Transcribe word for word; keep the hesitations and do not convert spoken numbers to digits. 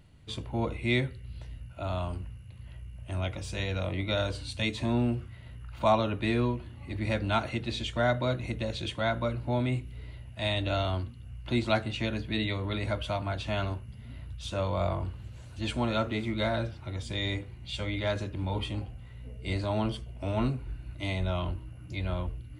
support here. Um, and like I said, uh, you guys stay tuned, follow the build. If you have not hit the subscribe button, hit that subscribe button for me. And um, please like and share this video. It really helps out my channel. So um, just want to update you guys. Like I said, show you guys that the motion is on on, and um, you know,